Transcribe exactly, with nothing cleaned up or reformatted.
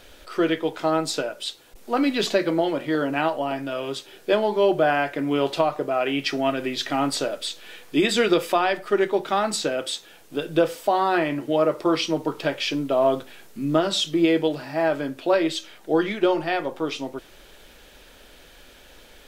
critical concepts. Let me just take a moment here and outline those. Then we'll go back and we'll talk about each one of these concepts. These are the five critical concepts that define what a personal protection dog must be able to have in place, or you don't have a personal protection.